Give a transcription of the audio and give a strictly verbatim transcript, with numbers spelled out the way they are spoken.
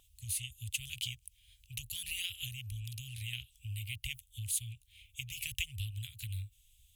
ᱠᱩᱥᱤ ᱚᱪᱚ ᱞᱟᱹᱜᱤᱫ ᱫᱚᱠᱟᱱ ᱨᱮᱭᱟᱜ ᱟᱹᱨᱤ ᱵᱚᱱᱚᱫᱚᱞ ᱨᱮᱭᱟᱜ ᱱᱮᱜᱮᱴᱤᱵᱷ ᱚᱨᱥᱚᱝ ᱤᱫᱤ ᱠᱟᱛᱮᱧ ᱵᱷᱟᱵᱽᱱᱟᱜ ᱠᱟᱱᱟ ᱾